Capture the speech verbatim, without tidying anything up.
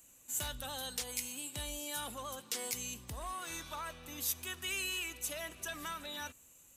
सदा लई गईया हो तेरी कोई बात इश्क दी छेड़ च नवियां